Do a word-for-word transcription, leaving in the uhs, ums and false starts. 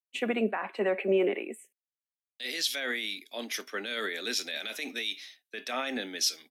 contributing back to their communities. It is very entrepreneurial, isn't it? And I think the the dynamism